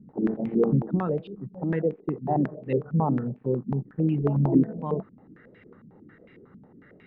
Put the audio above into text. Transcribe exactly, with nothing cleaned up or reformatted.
The college decided to add the car for increasing the footprint.